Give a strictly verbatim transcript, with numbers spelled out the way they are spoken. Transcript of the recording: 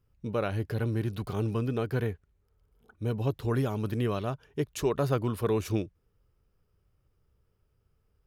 براہ کرم میری دکان بند نہ کریں۔ میں بہت تھوڑی آمدنی والا ایک چھوٹا سا گل فروش ہوں۔